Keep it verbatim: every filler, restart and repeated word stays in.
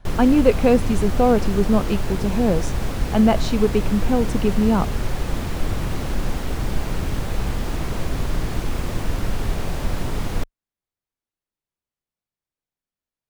I knew that Kirsty's authority was not equal to hers, and that she would be compelled to give me up.